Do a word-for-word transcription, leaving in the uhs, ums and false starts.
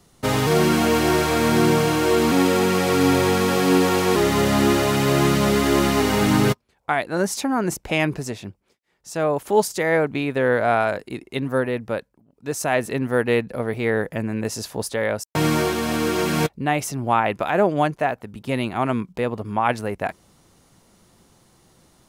All right, now let's turn on this pan position. So full stereo would be either uh, inverted, but this side's inverted over here, and then this is full stereo. Nice and wide, but I don't want that at the beginning. I want to be able to modulate that.